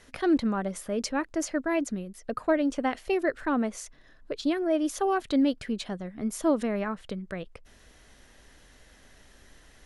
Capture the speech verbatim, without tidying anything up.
come to modestly to act as her bridesmaids, according to that favourite promise which young ladies so often make to each other, and so very often break.